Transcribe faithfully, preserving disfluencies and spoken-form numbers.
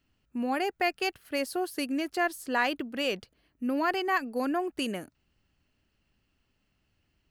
ᱢᱚᱬᱮ packet Fresho signature sliced bread ᱱᱚᱣᱟ ᱨᱮᱱᱟᱜ ᱜᱚᱱᱚᱝ ᱛᱤᱱᱟᱹᱜ ?